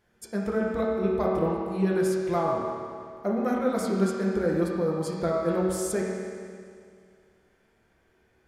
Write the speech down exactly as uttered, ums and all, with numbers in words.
Entre el, el patrón y el esclavo. Algunas relaciones entre ellos podemos citar el obsequio.